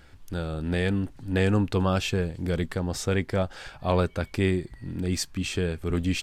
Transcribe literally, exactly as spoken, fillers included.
nejen, nejenom Tomáše Garrigua Masaryka, ale taky nejspíše v rodišti